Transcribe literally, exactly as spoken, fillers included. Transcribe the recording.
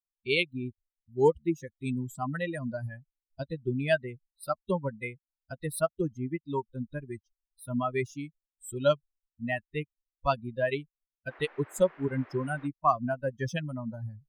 ਇਹ ਗੀਤ ਵੋਟ ਦੀ ਸ਼ਕਤੀ ਨੂੰ ਸਾਹਮਣੇ ਲਿਆਉਂਦਾ ਹੈ ਅਤੇ ਦੁਨੀਆ ਦੇ ਸਭ ਤੋਂ ਵੱਡੇ ਅਤੇ ਸਭ ਤੋਂ ਜੀਵਿਤ ਲੋਕਤੰਤਰ ਵਿੱਚ ਸਮਾਵੇਸ਼ੀ, ਸੁਲਭ, ਨੈਤਿਕ, ਭਾਗੀਦਾਰੀ ਅਤੇ ਉਤਸਵਪੂਰਨ ਚੋਣਾਂ ਦੀ ਭਾਵਨਾ ਦਾ ਜਸ਼ਨ ਮਨਾਉਂਦਾ ਹੈ।